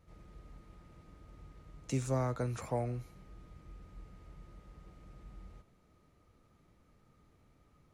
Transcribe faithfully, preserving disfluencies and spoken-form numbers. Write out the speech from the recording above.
Tiva kan hrawng.